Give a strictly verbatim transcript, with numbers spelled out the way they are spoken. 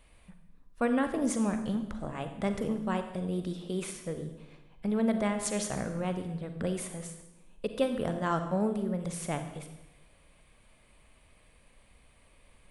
For nothing is more impolite than to invite a lady hastily, and when the dancers are already in their places, it can be allowed only when the set is